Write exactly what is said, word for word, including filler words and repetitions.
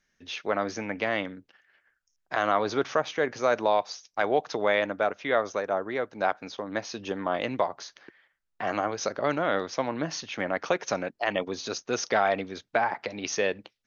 when I was in the game. And I was a bit frustrated because I'd lost. I walked away, and about a few hours later, I reopened the app and saw a message in my inbox. And I was like, oh no, someone messaged me. And I clicked on it, and it was just this guy, and he was back. And he said,